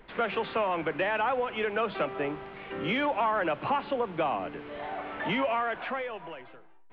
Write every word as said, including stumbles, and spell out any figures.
Special song, but Dad, I want you to know something. You are an apostle of God. You are a trailblazer.